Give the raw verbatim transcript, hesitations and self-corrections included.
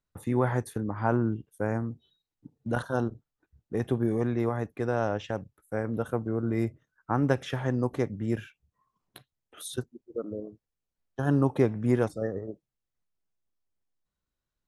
في واحد في المحل فاهم، دخل لقيته بيقول لي، واحد كده شاب فاهم، دخل بيقول لي ايه، عندك شاحن نوكيا كبير؟ بصيت له كده اللي هو شاحن نوكيا كبير يا صحيح.